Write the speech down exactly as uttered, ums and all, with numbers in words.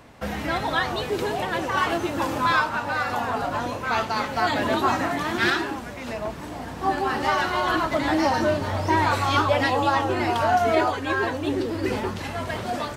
น้องบอกว่านี่คือพึ่งนะคะหนูว่าดูพิมพ์ของเปล่าค่ะไปตามตามไปเลยค่ะนะคนนั้นหัวพึ่งใช่เดี๋ยวนี้วันที่ไหนเดี๋ยวนี้พึ่งนี่คือ